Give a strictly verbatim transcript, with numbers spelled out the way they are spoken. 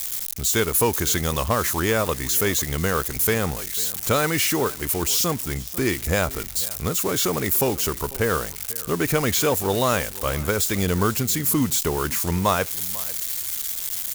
instead of focusing on the harsh realities facing American families. Time is short before something big happens, and that's why so many folks are preparing. They're becoming self-reliant by investing in emergency food storage from My